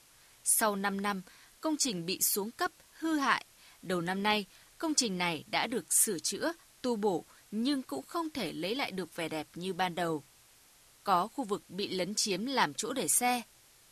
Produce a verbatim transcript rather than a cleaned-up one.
Sau năm năm, công trình bị xuống cấp, hư hại. Đầu năm nay, công trình này đã được sửa chữa, tu bổ nhưng cũng không thể lấy lại được vẻ đẹp như ban đầu. Có khu vực bị lấn chiếm làm chỗ để xe.